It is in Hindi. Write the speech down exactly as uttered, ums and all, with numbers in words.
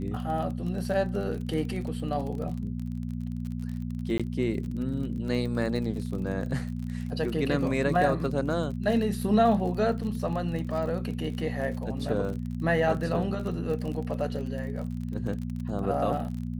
हाँ, तुमने शायद केके को सुना होगा। केके नहीं, मैंने नहीं सुना है। अच्छा, क्योंकि केके ना को मेरा मैं क्या होता था ना। नहीं नहीं सुना होगा, तुम समझ नहीं पा रहे हो कि केके है कौन। अच्छा मैं मैं याद अच्छा दिलाऊंगा तो तुमको पता चल जाएगा। हाँ बताओ। आ,